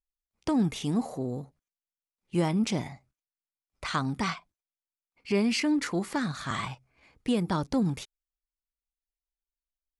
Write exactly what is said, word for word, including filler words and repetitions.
洞庭湖，元稹，唐代。人生除泛海，便到洞庭。